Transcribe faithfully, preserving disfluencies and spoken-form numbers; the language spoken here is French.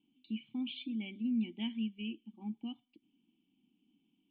qui franchit la ligne d'arrivée remporte